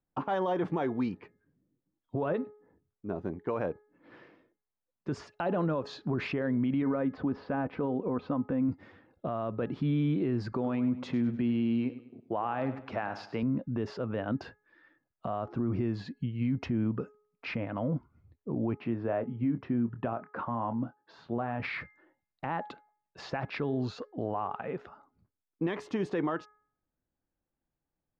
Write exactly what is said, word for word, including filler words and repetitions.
A highlight of my week. What? Nothing. Go ahead. This, I don't know if we're sharing media rights with Satchel or something, uh, but he is going to be live casting this event uh, through his YouTube channel, which is at youtube.com slash at Satchels Live. Next Tuesday, March